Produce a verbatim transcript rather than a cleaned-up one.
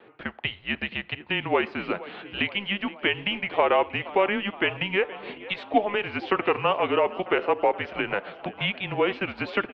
Fifty, ये देखिए कितने इनवॉइसेस हैं। लेकिन ये जो पेंडिंग दिखा रहा है, आप देख पा रहे हो, ये पेंडिंग है, इसको हमें रजिस्टर्ड करना अगर आपको पैसा वापस लेना है। तो एक इनवॉइस रजिस्टर्ड